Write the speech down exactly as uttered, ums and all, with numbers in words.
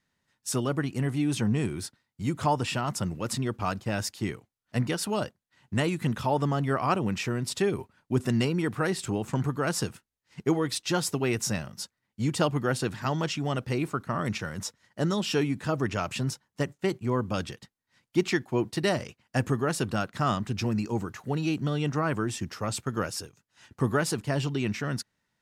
Celebrity interviews or news, you call the shots on what's in your podcast queue. And guess what? Now you can call them on your auto insurance too, with the Name Your Price tool from Progressive. It works just the way it sounds. You tell Progressive how much you want to pay for car insurance, and they'll show you coverage options that fit your budget. Get your quote today at Progressive dot com to join the over twenty-eight million drivers who trust Progressive. Progressive Casualty Insurance.